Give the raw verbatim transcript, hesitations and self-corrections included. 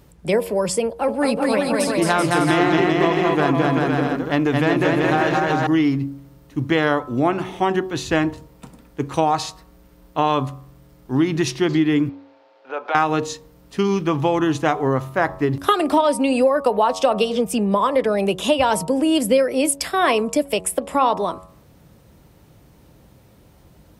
They're forcing a reprint. We have demanded and the vendor has agreed to bear one hundred percent the cost of redistributing the ballots to the voters that were affected. Common Cause New York, a watchdog agency monitoring the chaos, believes there is time to fix the problem.